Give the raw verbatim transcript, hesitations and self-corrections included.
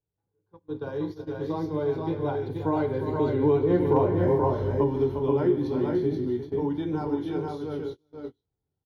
A couple of days, because I'm going to get back to Friday because we weren't here Friday over the, for the ladies' meeting, but we didn't have a chance.